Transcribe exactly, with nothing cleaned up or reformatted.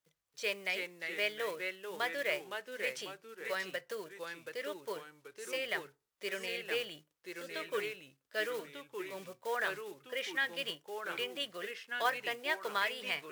चेन्नई, वेल्लोर, मदुरै, त्रिची, कोयम्बतूर, तिरुप्पुर, सेलम, तिरुनेलवेली, तूतुकुड़ी, करूर, कुंभकोणम, कृष्णागिरी, डिंडीगुल और कन्याकुमारी हैं।